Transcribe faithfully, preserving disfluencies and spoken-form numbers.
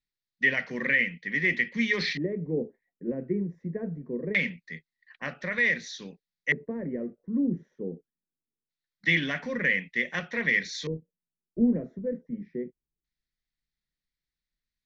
della corrente. Vedete, qui io ci leggo la densità di corrente attraverso, è pari al flusso della corrente attraverso una superficie